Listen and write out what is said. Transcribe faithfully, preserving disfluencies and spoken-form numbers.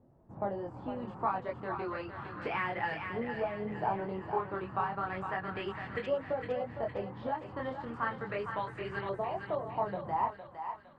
Part of this huge project they're doing to add uh, new lanes underneath four thirty-five on I seventy. The Georgetown Bridge that they just finished in time for baseball season was also a part of that.